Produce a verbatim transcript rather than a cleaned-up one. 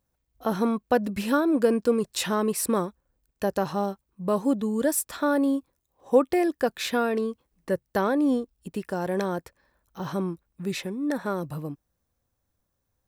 अहं पद्भ्यां गन्तुम् इच्छामि स्म, ततः बहुदूरस्थानि होटेल्कक्षाणि दत्तानि इति कारणात् अहं विषण्णः अभवम्।